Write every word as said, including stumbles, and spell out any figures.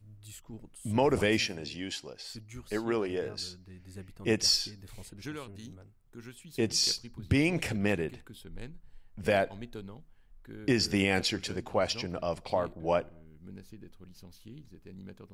motivation is useless. It really is. It's, it's being committed that is the answer to the question of, Clark, what